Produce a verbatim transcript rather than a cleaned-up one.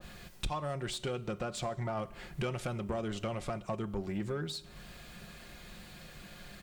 taught or understood that that's talking about don't offend the brothers, don't offend other believers.